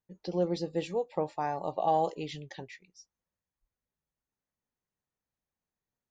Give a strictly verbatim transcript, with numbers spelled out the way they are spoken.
It delivers a visual profile of all Asian countries.